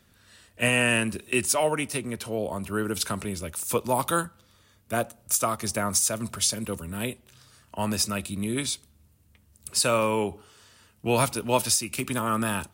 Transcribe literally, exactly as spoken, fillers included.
And it's already taking a toll on derivatives companies like Foot Locker. That stock is down seven percent overnight on this Nike news. So we'll have to we'll have to see. Keep an eye on that.